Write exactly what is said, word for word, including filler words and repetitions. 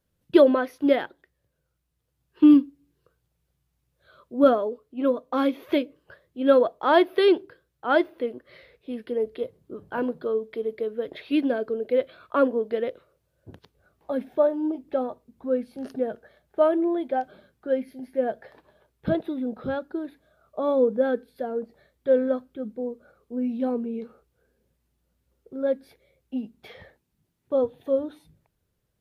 You're my snack. Hmm. Well, you know what I think? You know what I think? I think he's gonna get, I'm gonna go get a revenge. He's not gonna get it. I'm gonna get it. I finally got Grayson's snack. Finally got Grayson's snack. Pencils and crackers. Oh, that sounds delectably yummy. Let's eat. But first,